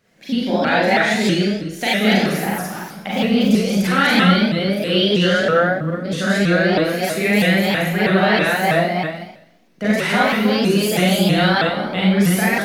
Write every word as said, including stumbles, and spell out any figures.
people are actually satisfied. I think we need to in time with age or ensuring your experience as we realize that there's healthy ways to say no and respect